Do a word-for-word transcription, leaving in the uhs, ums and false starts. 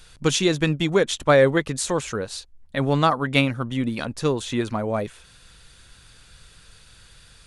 But she has been bewitched by a wicked sorceress, and will not regain her beauty until she is my wife.